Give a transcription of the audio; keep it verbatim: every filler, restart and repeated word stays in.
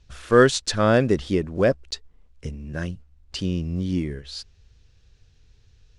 First time that he had wept in nineteen years.